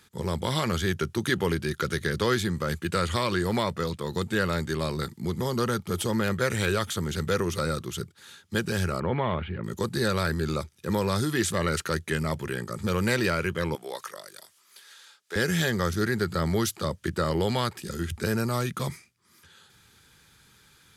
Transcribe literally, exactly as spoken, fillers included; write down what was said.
ollaan pahana siitä, että tukipolitiikka tekee toisinpäin. Pitäisi haalia omaa peltoa kotieläintilalle, mutta me on todettu, että se on meidän perheen jaksamisen perusajatus, että me tehdään oma asiamme kotieläimillä ja me ollaan hyvissä väleissä kaikkien naapurien kanssa. Meillä on neljä eri pellonvuokraajaa. Perheen kanssa yritetään muistaa pitää lomat ja yhteinen aika.